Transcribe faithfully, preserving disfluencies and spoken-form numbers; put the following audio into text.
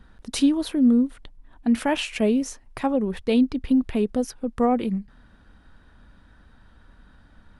The tea was removed, and fresh trays, covered with dainty pink papers, were brought in.